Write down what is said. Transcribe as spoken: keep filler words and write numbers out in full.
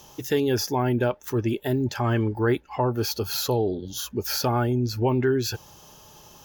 Everything is lined up for the end-time great harvest of souls, with signs, wonders,